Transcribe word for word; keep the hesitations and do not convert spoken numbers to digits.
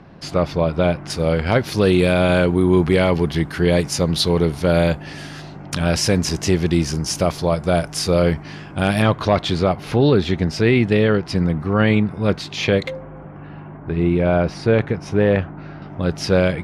stuff like that. So hopefully uh, we will be able to create some sort of uh, uh, sensitivities and stuff like that. So uh, our clutch is up full, as you can see there, it's in the green. Let's check the uh, circuits there. Let's uh,